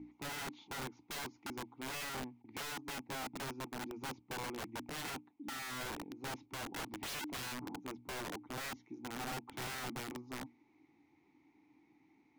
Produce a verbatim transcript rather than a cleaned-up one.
taneczny ekspres schizokryjny. Gwiazdą tej imprezy będzie zespół Legitanek i zespół Odwita, zespół ukraiński, znany na Ukrainie bardzo.